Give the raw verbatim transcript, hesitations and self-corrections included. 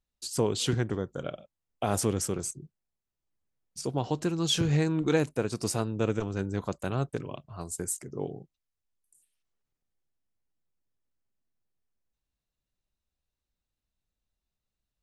そう、周辺とかやったら、あ、そうです、そうです。そう、まあ、ホテルの周辺ぐらいやったら、ちょっとサンダルでも全然よかったなっていうのは反省ですけど、